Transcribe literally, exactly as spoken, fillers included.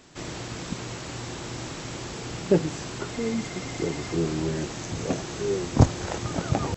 That's crazy. That was really weird.